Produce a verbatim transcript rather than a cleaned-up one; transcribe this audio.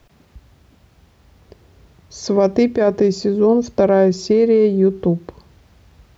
сваты пятый сезон вторая серия ютуб